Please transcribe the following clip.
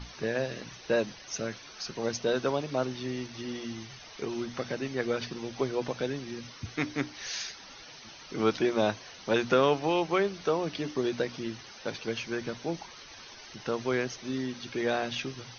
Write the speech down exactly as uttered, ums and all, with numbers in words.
Até, até essa, essa conversa até deu uma animada de, de eu ir pra academia. Agora acho que eu não vou correr, eu vou pra academia. Eu vou treinar. Mas então eu vou, vou então aqui, aproveitar que acho que vai chover daqui a pouco. Então eu vou antes de, de pegar a chuva.